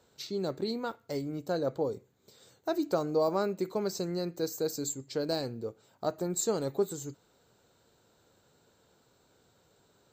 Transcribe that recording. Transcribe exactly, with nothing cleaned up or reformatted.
Cina prima e in Italia poi. La vita andò avanti come se niente stesse succedendo. Attenzione, questo succede.